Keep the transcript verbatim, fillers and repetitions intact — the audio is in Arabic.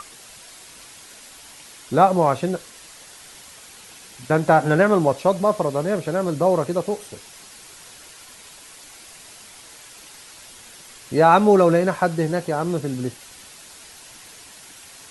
لا ما هو عشان ده انت احنا نعمل ماتشات بقى فردانيه، مش هنعمل دوره كده تقصر. يا عم ولو لقينا حد هناك يا عم في البلاي